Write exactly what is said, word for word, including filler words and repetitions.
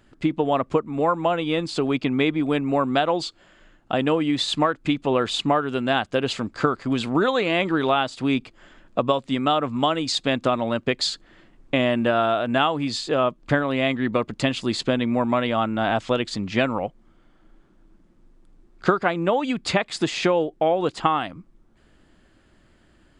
People want to put more money in so we can maybe win more medals. I know you smart people are smarter than that. That is from Kirk, who was really angry last week about the amount of money spent on Olympics. And uh, now he's uh, apparently angry about potentially spending more money on uh, athletics in general. Kirk, I know you text the show all the time.